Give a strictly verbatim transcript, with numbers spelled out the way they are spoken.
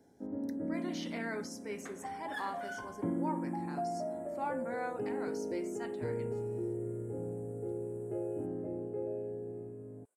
British Aerospace's head office was in Warwick House, Farnborough Aerospace Centre in